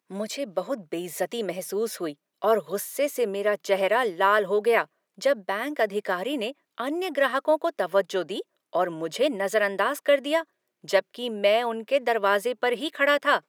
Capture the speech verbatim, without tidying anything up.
मुझे बहुत बेइज्जती महसूस हुई और गुस्से से मेरा चेहरा लाल हो गया जब बैंक अधिकारी ने अन्य ग्राहकों को तवज्जो दी और मुझे नज़रअंदाज कर दिया, जबकि मैं उनके दरवाजे पर ही खड़ा था।